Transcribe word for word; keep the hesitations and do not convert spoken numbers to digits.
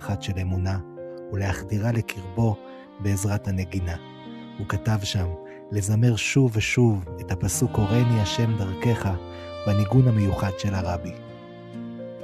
אחת של אמונה, ולהחדירה לקרבו בעזרת הנגינה. הוא כתב שם, לזמר שוב ושוב את הפסוק הורני השם דרכך, בניגון המיוחד של הרבי.